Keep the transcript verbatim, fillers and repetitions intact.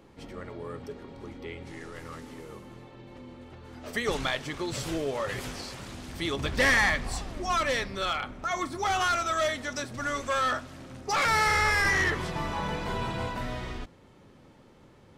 You're unaware of the complete danger you're in, aren't you? Feel magical swords! Feel the dance! What in the? I was well out of the range of this maneuver! Leave!